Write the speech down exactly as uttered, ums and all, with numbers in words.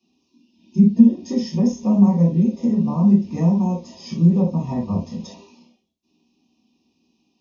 Die dritte Schwester Margarete war mit Gerhard Schröder verheiratet.